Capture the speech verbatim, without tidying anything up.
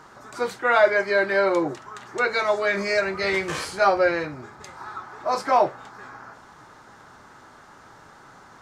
Subscribe if you're new. We're going to win here in game seven. Let's go.